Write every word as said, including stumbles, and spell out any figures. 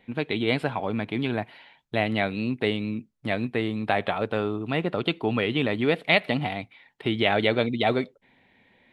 phát triển dự án xã hội mà kiểu như là là nhận tiền nhận tiền tài trợ từ mấy cái tổ chức của Mỹ như là u ét ét chẳng hạn. Thì dạo dạo gần dạo gần